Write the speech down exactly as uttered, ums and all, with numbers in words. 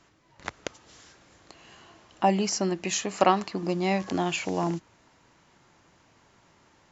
алиса напиши франки угоняют нашу лампу